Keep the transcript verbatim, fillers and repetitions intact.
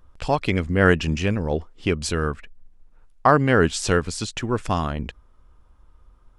Talking of marriage in general, he observed, "Our marriage service is too refined."